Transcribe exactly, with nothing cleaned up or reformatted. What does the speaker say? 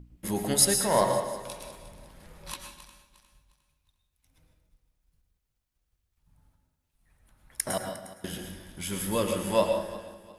Niveau conséquent, hein. Ah, je, je vois, je vois.